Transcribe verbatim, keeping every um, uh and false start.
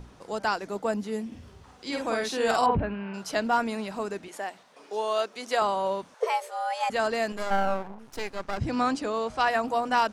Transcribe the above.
我打了个冠军，一会儿是 Open 前八名以后的比赛。我比较佩服叶教练的这个把乒乓球发扬光大